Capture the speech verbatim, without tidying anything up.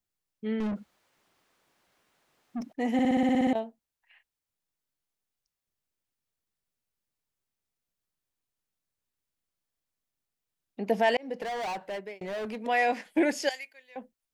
إمم. أنت فعليًا بتروّق على التعبان، اللي هو جيب مَيّة ورُش عليه كل يوم.